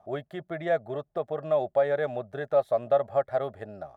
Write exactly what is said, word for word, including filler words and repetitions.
Wikipedia ଗୁରୁତ୍ୱପୂର୍ଣ୍ଣ ଉପାୟରେ ମୁଦ୍ରିତ ସନ୍ଦର୍ଭଠାରୁ ଭିନ୍ନ ।